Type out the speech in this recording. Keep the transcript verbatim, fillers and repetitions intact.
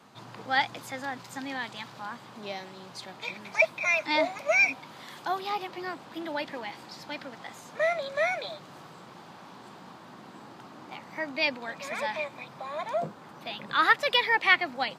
What? It says uh, something about a damp cloth? Yeah, in the instructions. Uh, oh yeah, I didn't bring a thing to wipe her with. Just wipe her with this. Mommy, Mommy. There, her bib works as a thing. I'll have to get her a pack of wipes.